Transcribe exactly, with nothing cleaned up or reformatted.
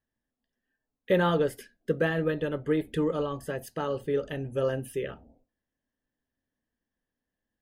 In August, the band went on a brief tour alongside Spitalfield and Valencia.